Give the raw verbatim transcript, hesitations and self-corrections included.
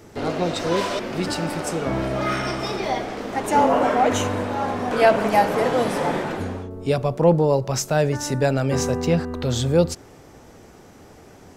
Родной человек ВИЧ-инфицирован. Хотела бы помочь. Я бы не отверглась. Я попробовал поставить себя на место тех, кто живет